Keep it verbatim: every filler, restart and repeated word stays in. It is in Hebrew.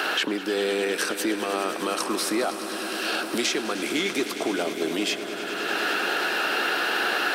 השמיד חצי מה, מהאוכלוסייה. מי שמנהיג את כולם ומי ש...